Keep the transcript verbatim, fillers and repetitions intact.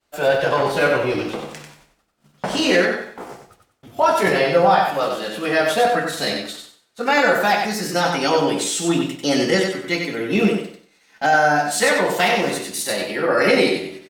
uh, to hold several humans. Here, what's your name? The wife loves this. We have separate sinks. As a matter of fact, this is not the only suite in this particular unit. Uh, several families could stay here, or any of you.